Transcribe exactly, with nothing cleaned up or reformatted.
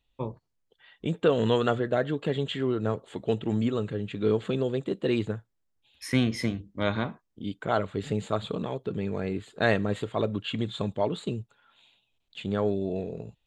Bom, então, no- na verdade, o que a gente né, foi contra o Milan que a gente ganhou foi em noventa e três, né? Sim, sim. Aham. E, cara, foi sensacional também, mas. É, mas você fala do time do São Paulo, sim. Tinha o.